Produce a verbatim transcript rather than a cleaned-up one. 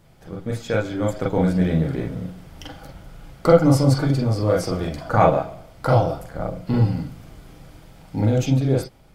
Вот мы сейчас живем в таком измерении времени. Как на санскрите называется время? Кала. Кала. Кала. Угу. Мне очень интересно.